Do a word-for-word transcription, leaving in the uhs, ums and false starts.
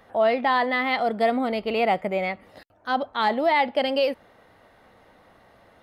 Oil डालना है और गर्म होने के लिए रख देना है। अब आलू ऐड करेंगे।